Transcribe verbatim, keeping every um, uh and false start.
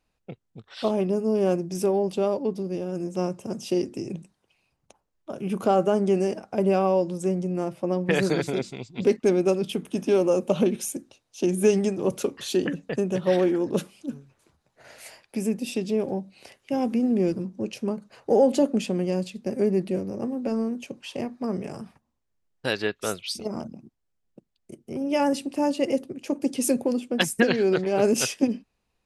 Aynen o yani, bize olacağı odur yani, zaten şey değil. Yukarıdan gene Ali Ağaoğlu zenginler falan vızır vızır beklemeden uçup gidiyorlar daha yüksek. Şey, zengin oto şeyi ne de hava yolu. Bize düşeceği o. Ya bilmiyorum, uçmak. O olacakmış ama gerçekten öyle diyorlar ama ben onu çok şey yapmam ya. Tercih etmez misin? Yani yani şimdi tercih et, çok da kesin konuşmak istemiyorum yani.